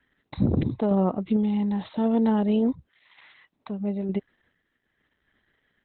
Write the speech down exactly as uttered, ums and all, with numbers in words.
तो अभी मैं नाश्ता बना रही हूँ, तो मैं जल्दी